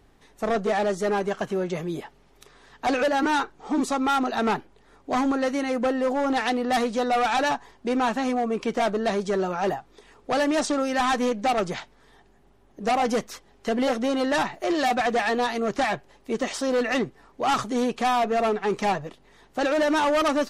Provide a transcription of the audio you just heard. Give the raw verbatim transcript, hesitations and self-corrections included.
في الرد على الزنادقة والجهمية. العلماء هم صمام الأمان، وهم الذين يبلغون عن الله جل وعلا بما فهموا من كتاب الله جل وعلا، ولم يصلوا إلى هذه الدرجة درجة تبليغ دين الله إلا بعد عناء وتعب في تحصيل العلم وأخذه كابرا عن كابر. فالعلماء ورثة